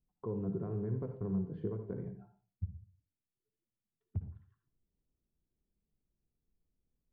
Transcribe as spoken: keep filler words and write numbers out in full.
com naturalment per fermentació bacteriana.